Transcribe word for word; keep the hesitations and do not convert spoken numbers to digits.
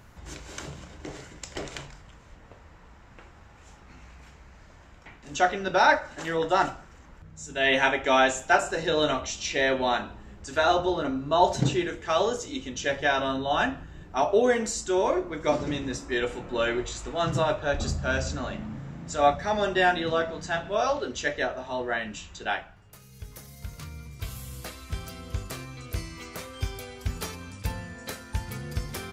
And chuck it in the bag and you're all done. So there you have it, guys. That's the Hillinox Chair one. It's available in a multitude of colors that you can check out online uh, or in store. We've got them in this beautiful blue, which is the ones I purchased personally. So I'll come on down to your local Tent World and check out the whole range today.